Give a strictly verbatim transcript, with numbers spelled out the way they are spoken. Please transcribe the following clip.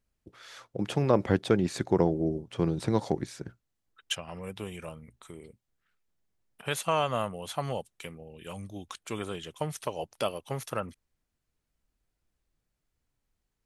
엄청난 발전이 있을 거라고 저는 생각하고 있어요. 그쵸. 아무래도 이런 그 회사나 뭐 사무업계 뭐 연구 그쪽에서 이제 컴퓨터가 없다가 컴퓨터라는